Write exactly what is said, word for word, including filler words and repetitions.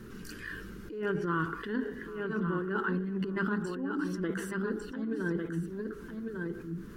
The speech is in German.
Er sagte, er wolle einen Generationswechsel einleiten.